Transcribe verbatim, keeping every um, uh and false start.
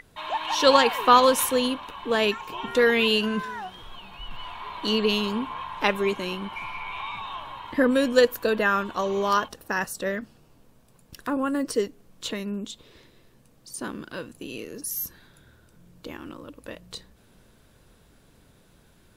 She'll like fall asleep like during eating, everything. Her moodlets go down a lot faster. I wanted to change some of these down a little bit.